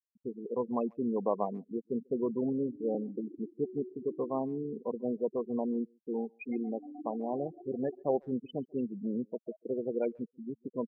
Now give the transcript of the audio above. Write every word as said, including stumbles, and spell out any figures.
rozmaitymi obawami. Jestem z tego dumny, że byliśmy świetnie przygotowani, organizatorzy na miejscu przyjęli nas wspaniale. Turniej trwało pięćdziesiąt pięć dni, podczas którego zagraliśmy trzydzieści